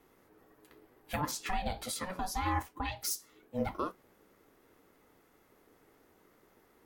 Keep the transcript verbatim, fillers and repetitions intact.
He was traded to San Jose Earthquakes in the